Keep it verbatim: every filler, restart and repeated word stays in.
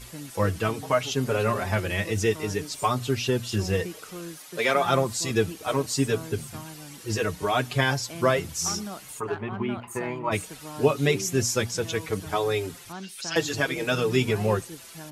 or a dumb question, but I don't have an answer. Is it is it sponsorships? Is it like I don't I don't see the I don't see the, the is it a broadcast rights for the midweek thing? Like what makes this like such a compelling, besides just having another league and more